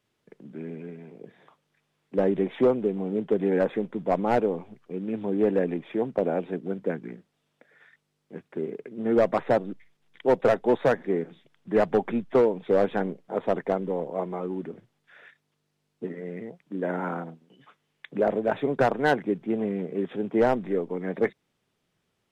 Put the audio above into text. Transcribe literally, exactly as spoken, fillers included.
de la dirección del Movimiento de Liberación Tupamaro el mismo día de la elección para darse cuenta que este, no iba a pasar otra cosa que de a poquito se vayan acercando a Maduro. Eh, la, la relación carnal que tiene el Frente Amplio con el resto